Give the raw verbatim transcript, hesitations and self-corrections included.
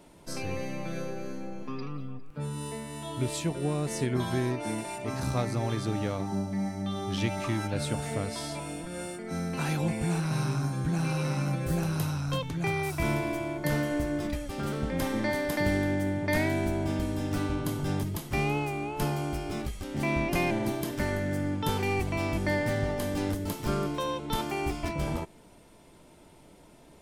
Le suroît s'est levé, écrasant les oyas. J'écume la surface. Aéroplane, plane, plane, plane.